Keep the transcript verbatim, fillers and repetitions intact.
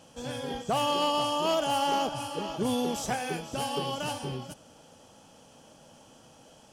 دارم دوست دارم